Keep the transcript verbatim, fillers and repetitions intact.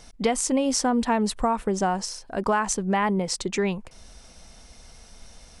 Destiny sometimes proffers us a glass of madness to drink.